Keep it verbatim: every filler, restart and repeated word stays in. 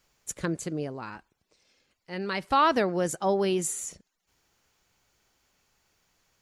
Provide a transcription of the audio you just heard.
It's come to me a lot. And my father was always